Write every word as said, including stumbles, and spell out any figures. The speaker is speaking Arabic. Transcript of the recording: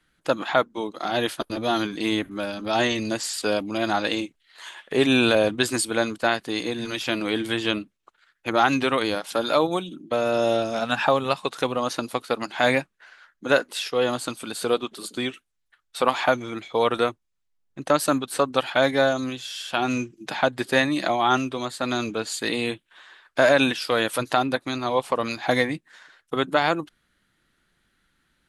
طب حابه عارف انا بعمل ايه، ب- بعين ناس بناء على ايه، ايه ال- البيزنس بلان بتاعتي، ايه الميشن وايه الفيجن. يبقى عندي رؤية. فالاول ب... انا احاول اخد خبرة مثلا في اكتر من حاجة. بدأت شوية مثلا في الاستيراد والتصدير. بصراحة حابب الحوار ده. انت مثلا بتصدر حاجة مش عند حد تاني او عنده مثلا، بس ايه، اقل شوية، فانت عندك منها وفرة من الحاجة دي، فبتبيعها له